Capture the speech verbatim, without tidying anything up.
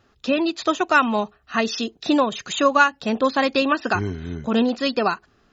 県立図書館も廃止、機能縮小が検討されていますが、えー、これについては